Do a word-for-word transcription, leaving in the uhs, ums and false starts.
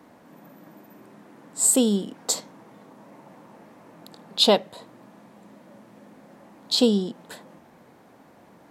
seat, chip, cheap.